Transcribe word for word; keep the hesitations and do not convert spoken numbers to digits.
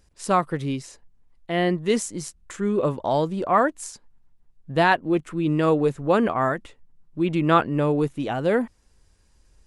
Socrates: And this is true of all the arts? That which we know with one art, we do not know with the other?